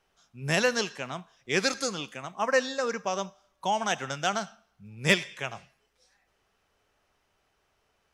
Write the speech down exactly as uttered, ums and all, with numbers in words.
നിലനിൽക്കണം, എതിർത്ത് നിൽക്കണം. അവിടെ എല്ലാം ഒരു പദം കോമൺ ആയിട്ടുണ്ട്. എന്താണ്? നിൽക്കണം.